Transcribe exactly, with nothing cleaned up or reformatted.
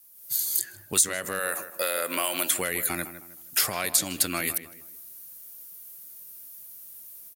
Was there ever a moment where you kind of tried something or you